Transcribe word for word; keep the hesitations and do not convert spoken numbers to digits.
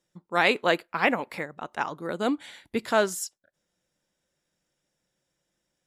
right? Like, I don't care about the algorithm because